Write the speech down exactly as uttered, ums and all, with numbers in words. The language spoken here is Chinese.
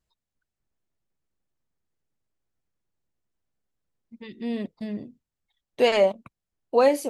嗯嗯嗯，对，我也喜